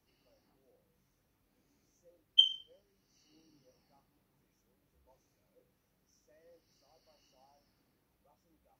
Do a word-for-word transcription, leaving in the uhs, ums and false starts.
Said side by side, Russell Gus